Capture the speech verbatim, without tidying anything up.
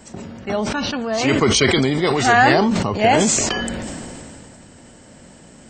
The old-fashioned way. So you put chicken, then you get, what's it, ham? Okay. Yes.